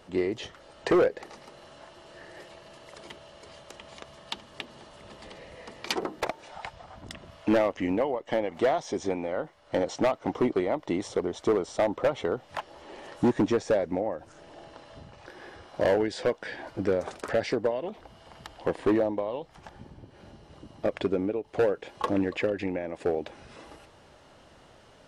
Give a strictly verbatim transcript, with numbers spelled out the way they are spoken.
gauge to it. Now if you know what kind of gas is in there, and it's not completely empty, so there still is some pressure, you can just add more. Always hook the pressure bottle or Freon bottle up to the middle port on your charging manifold.